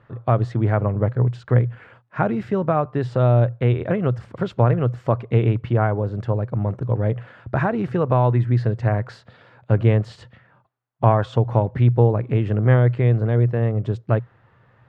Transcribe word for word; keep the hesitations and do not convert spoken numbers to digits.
obviously we have it on record, which is great. How do you feel about this? Uh, a, I don't even know. What the, first of all, I didn't even know what the fuck A A P I was until like a month ago, right? But how do you feel about all these recent attacks against our so-called people, like Asian Americans and everything, and just like